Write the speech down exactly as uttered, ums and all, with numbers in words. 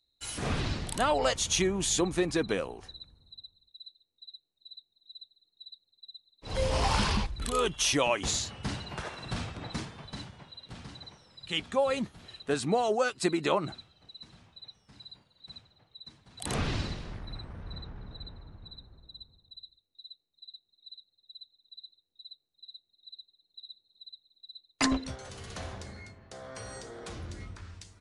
Now let's choose something to build. Good choice. Keep going. There's more work to be done.